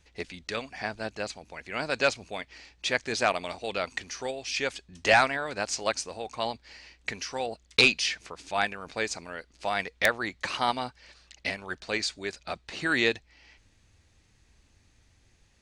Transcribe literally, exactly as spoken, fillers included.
If you don't have that decimal point, if you don't have that decimal point, check this out. I'm going to hold down Control Shift down arrow. That selects the whole column. Control H for find and replace. I'm going to find every comma and replace with a period.